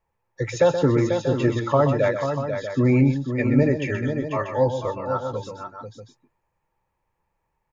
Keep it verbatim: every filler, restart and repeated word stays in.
Accessories such as card decks, screens, and miniatures are also not listed.